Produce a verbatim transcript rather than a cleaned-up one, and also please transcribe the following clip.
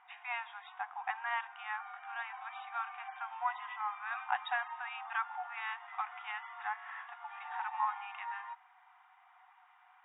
świeżość, taką energię, która jest właściwie orkiestrą młodzieżowym, a często jej brakuje w orkiestrach typu filharmonii, kiedy